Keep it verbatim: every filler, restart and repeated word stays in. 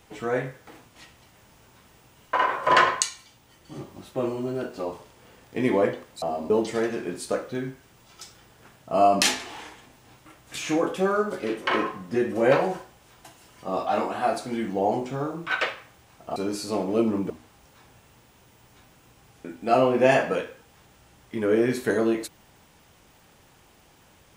tray. Oh, I spun one of the nuts off. Anyway, um, build tray that it's stuck to. Um, short term, it, it did well. Uh, I don't know how it's going to do long term. Uh, so this is on aluminum. Not only that, but you know, it is fairly expensive.